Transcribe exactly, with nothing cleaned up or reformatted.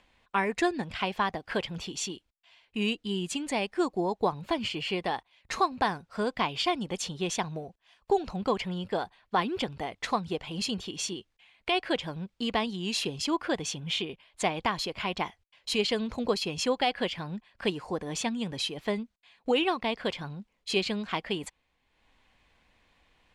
而专门开发的课程体系，与已经在各国广泛实施的创办和改善你的企业项目共同构成一个完整的创业培训体系。该课程一般以选修课的形式在大学开展，学生通过选修该课程可以获得相应的学分。围绕该课程，学生还可以